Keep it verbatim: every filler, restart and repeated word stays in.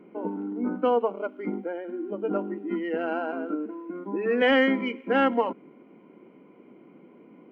Todos repiten lo del oficial. Le guisamos